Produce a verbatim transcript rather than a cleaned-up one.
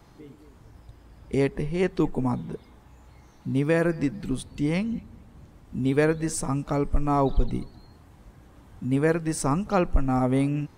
එයට හේතු කුමක්ද? නිවැරදි දෘෂ්ටියෙන් නිවැරදි සංකල්පනා උපදී. නිවැරදි සංකල්පනාවෙන්